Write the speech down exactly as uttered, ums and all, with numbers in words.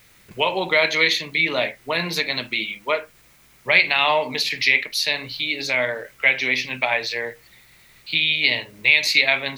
What will graduation be like? When's it going to be? What? Right now, Mister Jacobson, he is our graduation advisor. He and Nancy Evans,